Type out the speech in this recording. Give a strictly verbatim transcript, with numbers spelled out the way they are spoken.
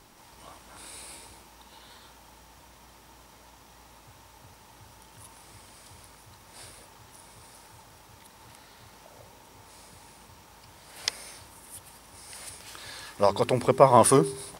Alors quand on prépare un feu,